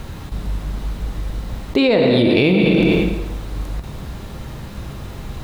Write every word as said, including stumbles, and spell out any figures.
电影